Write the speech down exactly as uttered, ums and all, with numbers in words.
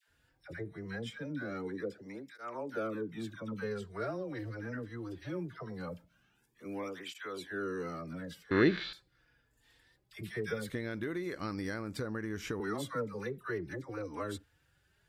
I think we mentioned uh, we got to meet Donald down at Music on the Bay as well. We have an interview with him coming up in one of these shows here uh, in the next few weeks. D K Desking on duty on the Island Time Radio Show. We also have the late great Nicolette Larson.